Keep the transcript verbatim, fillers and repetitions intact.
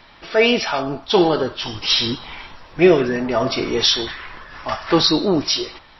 非常重要的主题，没有人了解耶稣啊，都是误解。